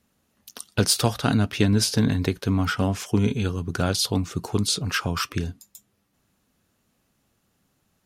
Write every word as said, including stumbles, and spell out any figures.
Als Tochter einer Pianistin entdeckte Marchand früh ihre Begeisterung für Kunst und Schauspiel.